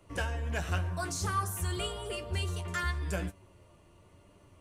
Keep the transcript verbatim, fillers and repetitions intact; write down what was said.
deine Hand und schaust so lieb mich an. Dann